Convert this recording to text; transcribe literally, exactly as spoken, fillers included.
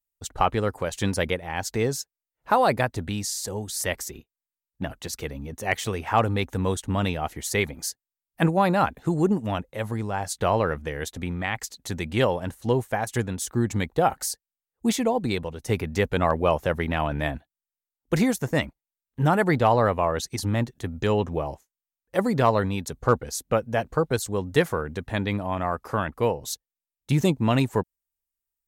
most popular questions I get asked is, how I got to be so sexy. No, just kidding. It's actually how to make the most money off your savings. And why not? Who wouldn't want every last dollar of theirs to be maxed to the gill and flow faster than Scrooge McDuck's? We should all be able to take a dip in our wealth every now and then. But here's the thing. Not every dollar of ours is meant to build wealth. Every dollar needs a purpose, but that purpose will differ depending on our current goals. Do you think money for